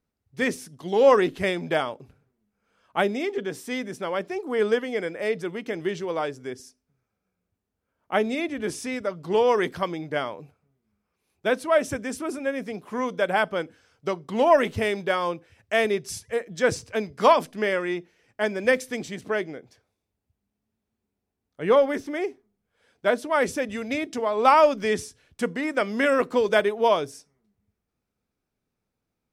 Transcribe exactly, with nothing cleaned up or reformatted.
this glory came down. I need you to see this now. I think we're living in an age that we can visualize this. I need you to see the glory coming down. That's why I said this wasn't anything crude that happened. The glory came down and it's it just engulfed Mary, and the next thing she's pregnant. Are you all with me? That's why I said you need to allow this to be the miracle that it was.